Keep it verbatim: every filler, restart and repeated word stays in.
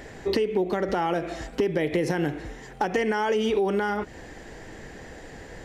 ਉੱਥੇ ਭੁੱਖ ਹੜਤਾਲ 'ਤੇ ਬੈਠੇ ਸਨ ਅਤੇ ਨਾਲ ਹੀ ਉਹਨਾਂ